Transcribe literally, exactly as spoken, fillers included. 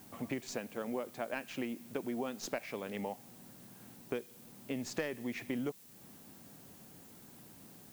computer center and worked out actually that we weren't special anymore, that instead we should be looking